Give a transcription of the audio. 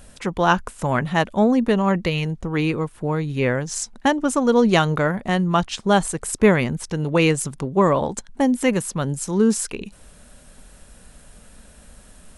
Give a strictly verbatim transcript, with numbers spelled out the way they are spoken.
Mister Blackthorne had only been ordained three or four years, and was a little younger and much less experienced in the ways of the world than Sigismund Zaluski.